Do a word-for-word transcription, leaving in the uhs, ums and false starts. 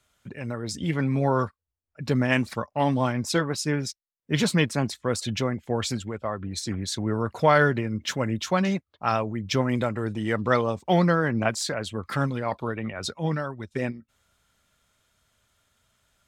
and there was even more demand for online services, it just made sense for us to join forces with R B C. So we were acquired in twenty twenty. Uh, we joined under the umbrella of Owner, and that's as we're currently operating as Owner within